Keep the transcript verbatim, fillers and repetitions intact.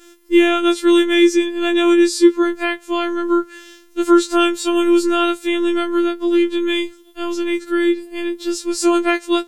Yeah, that's really amazing, and I know it is super impactful. I remember the first time someone who was not a family member that believed in me. I was in eighth grade, and it just was so impactful.